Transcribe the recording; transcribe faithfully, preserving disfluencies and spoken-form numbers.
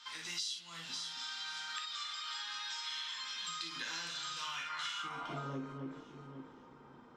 This one's dude, I like